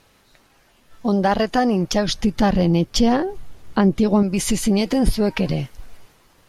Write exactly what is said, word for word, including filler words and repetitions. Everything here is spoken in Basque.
Ondarretan Intxaustitarren etxea, Antiguan bizi zineten zuek ere.